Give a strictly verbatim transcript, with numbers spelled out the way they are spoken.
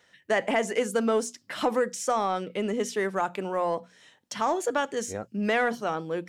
that has is the most covered song in the history of rock and roll. Tell us about this yeah. marathon, Luke.